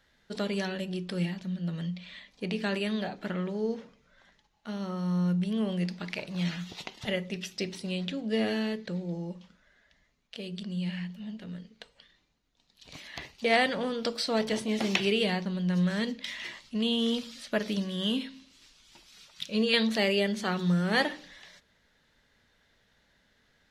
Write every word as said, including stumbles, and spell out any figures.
tutorialnya gitu ya teman-teman. Jadi kalian nggak perlu uh, bingung gitu pakainya. Ada tips-tipsnya juga tuh, kayak gini ya teman-teman tuh. Dan untuk swatchesnya sendiri ya teman-teman, ini seperti ini. Ini yang serian summer.